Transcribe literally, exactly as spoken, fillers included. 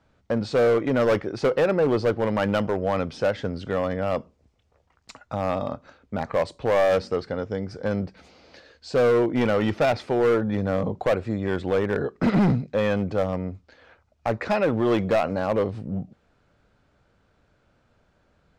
and so, you know, like, so anime was like one of my number one obsessions growing up. Uh, Macross Plus, those kind of things. And so, you know, you fast forward, you know, quite a few years later, and um, I'd kind of really gotten out of